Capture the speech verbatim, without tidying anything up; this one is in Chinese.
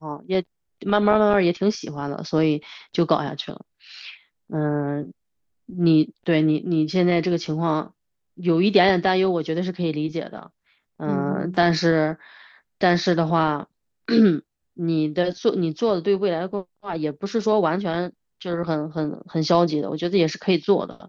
嗯，也慢慢慢慢也挺喜欢的，所以就搞下去了。嗯，你对你你现在这个情况有一点点担忧，我觉得是可以理解的。嗯，嗯但是但是的话，你的做你做的对未来的规划也不是说完全就是很很很消极的，我觉得也是可以做的。